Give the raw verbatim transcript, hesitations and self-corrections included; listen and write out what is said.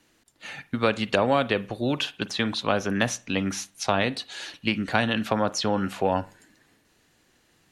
Über die Dauer der Brut- beziehungsweise Nestlingszeit liegen keine Informationen vor.